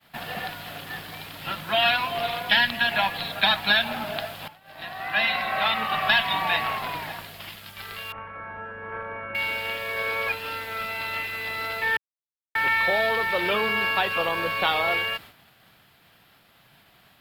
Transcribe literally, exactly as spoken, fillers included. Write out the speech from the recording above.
The Royal Standard of Scotland is raised on the battlement. The call of the lone piper on the tower